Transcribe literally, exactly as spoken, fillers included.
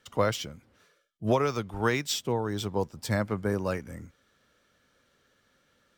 question. What are the great stories about the Tampa Bay Lightning